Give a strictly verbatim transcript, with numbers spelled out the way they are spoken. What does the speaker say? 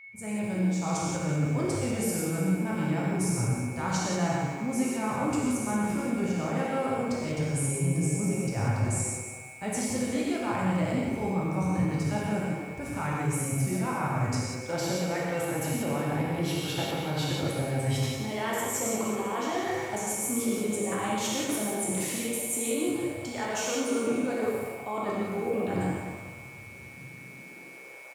Sängerin, Schauspielerin und Regisseurin Maria Hußmann. Darsteller, Musiker und Hußmann führen durch neuere und ältere Szenen des Musiktheaters. Als ich Friederike bei einer der Endproben am Wochenende treffe, befrage ich sie zu ihrer Arbeit. Du hast schon gesagt, du hast ganz viele Rollen eigentlich. Beschreib doch mal ein Stück aus deiner Sicht. Naja, es ist ja eine Collage. Also es ist nicht in dem Sinne ein Stück, sondern es sind vier Szenen, die aber schon so einen übergeordneten Bogen dann